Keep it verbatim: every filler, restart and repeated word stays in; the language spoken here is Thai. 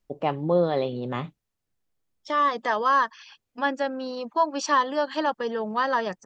โปรแกรมเมอร์อะไรอย่างงี้ไหมใช่แต่ว่ามันจะมีพวกวิชาเลือกให้เราไปลงว่าเราอยาก